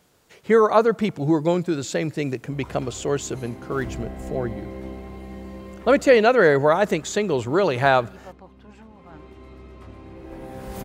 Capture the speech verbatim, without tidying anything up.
Here are other people who are going through the same thing that can become a source of encouragement for you. Let me tell you another area where I think singles really have